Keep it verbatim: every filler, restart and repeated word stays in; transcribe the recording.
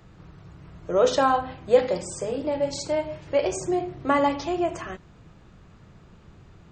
روشا یه قصه‌ای نوشته به اسم ملکه تن.